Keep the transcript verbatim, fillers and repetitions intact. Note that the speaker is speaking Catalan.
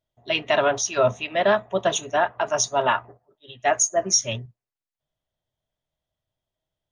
La intervenció efímera pot ajudar a desvelar oportunitats de disseny.